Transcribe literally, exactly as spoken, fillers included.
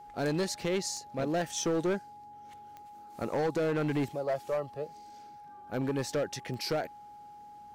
And in this case, my left shoulder and all down underneath my left armpit, I'm going to start to contract